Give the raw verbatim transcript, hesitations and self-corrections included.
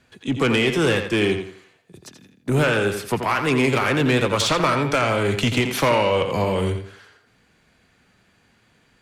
på nettet, at øh, nu havde forbrændingen ikke regnet med, at der var så mange, der gik ind for at